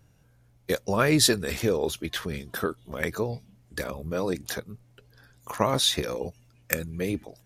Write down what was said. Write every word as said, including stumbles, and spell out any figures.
It lies in the hills between Kirkmichael, Dalmellington, Cross Hill and Mabel.